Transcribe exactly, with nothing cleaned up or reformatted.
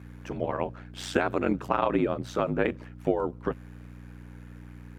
Tomorrow, seven and cloudy on Sunday for